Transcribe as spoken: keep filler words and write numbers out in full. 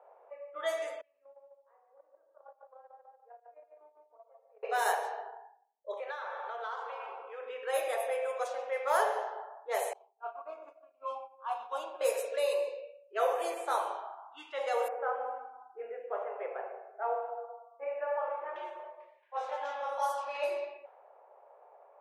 Today this video I am going to solve our F A two question paper. Okay na? Now last week you did write F A two question paper. Yes. Now today this video I am going to explain every sum, each and every sum in this question paper. Now take the solution. Question number first way.